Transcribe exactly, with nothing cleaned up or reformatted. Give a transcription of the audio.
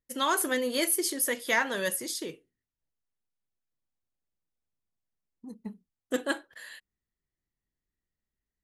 Nossa, mas ninguém assistiu isso aqui. Ah, não, eu assisti.